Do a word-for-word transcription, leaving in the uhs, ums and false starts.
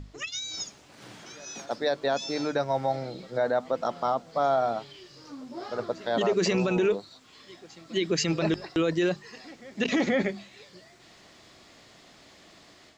Tapi hati-hati lu udah ngomong nggak dapet apa-apa. Dapat perak. Jadi gue simpen dulu. Jadi gue simpen dulu aja lah.